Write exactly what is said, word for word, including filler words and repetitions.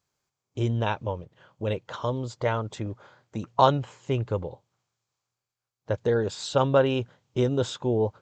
in that moment, when it comes down to the unthinkable, that there is somebody in the school